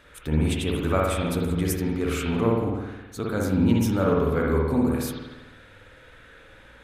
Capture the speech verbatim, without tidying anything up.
w tym mieście w dwa tysiące dwudziestym pierwszym roku z okazji Międzynarodowego Kongresu.